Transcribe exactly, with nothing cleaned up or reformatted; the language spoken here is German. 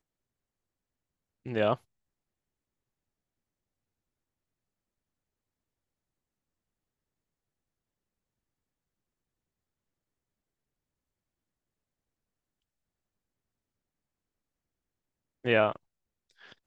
Ja. Ja.